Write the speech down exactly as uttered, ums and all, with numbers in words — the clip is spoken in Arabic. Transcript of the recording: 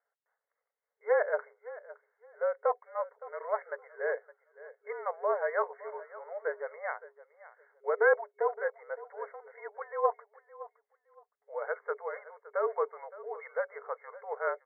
يا أخي لا تقنط من رحمة الله، إن الله يغفر الذنوب جميعا، وباب التوبة مفتوح في كل وقت. وهل ستعيد التوبة نقودي التي خسرتها